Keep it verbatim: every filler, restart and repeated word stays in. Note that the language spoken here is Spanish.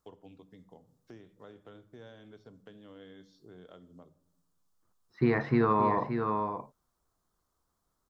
por punto cinco. Sí, la diferencia en desempeño es eh, abismal. Sí, ha sido, sí, ha sido